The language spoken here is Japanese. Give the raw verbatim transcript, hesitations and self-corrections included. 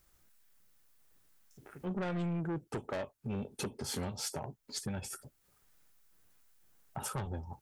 プログラミングとかもちょっとしました？してないですか？あ、そうなんだよ。